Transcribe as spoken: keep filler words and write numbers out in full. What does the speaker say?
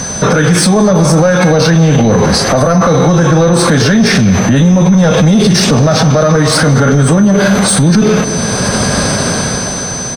Традиционно вызывает уважение и гордость. А в рамках Года белорусской женщины я не могу не отметить, что в нашем Барановичском гарнизоне служит